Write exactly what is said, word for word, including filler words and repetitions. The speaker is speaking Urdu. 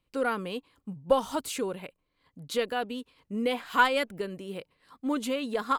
ریستوراں میں بہت شور ہے، جگہ بھی نہایت گندی ہے۔ مجھے یہاں